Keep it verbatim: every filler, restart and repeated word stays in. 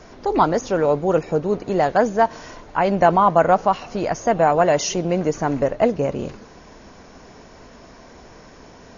ثم مصر لعبور الحدود إلى غزة عند معبر رفح في السابع والعشرين من ديسمبر الجاري.